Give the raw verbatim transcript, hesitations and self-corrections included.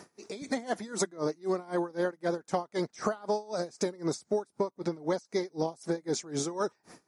eight and a half years ago that you and I were there together talking travel, uh, standing in the sports book within the Westgate Las Vegas Resort.